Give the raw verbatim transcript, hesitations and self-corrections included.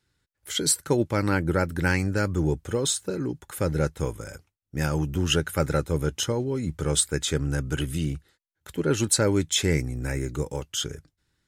Wszystko u pana Gradgrinda było proste lub kwadratowe. Miał duże kwadratowe czoło i proste ciemne brwi, które rzucały cień na jego oczy.